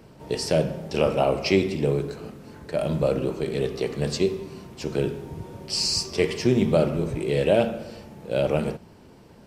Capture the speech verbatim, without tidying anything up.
ئێستا دڵەڕاوچەیەکی لەوەی کە ئەم بارودۆخی ئێرە تێک نەچێت چونکە تێکچوونی بارودۆخی ئێرە ڕەنگە